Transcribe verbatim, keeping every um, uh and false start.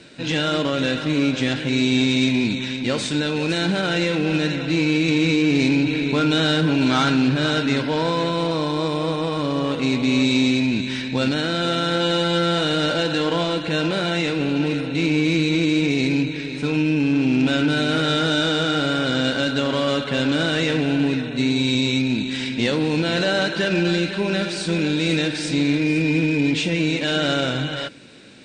جار لفي جحيم يصلونها يوم الدين وما هم عنها بغائبين وما أدراك ما يوم الدين ثم ما أدراك ما يوم الدين يوم لا تملك نفس لنفس شيئا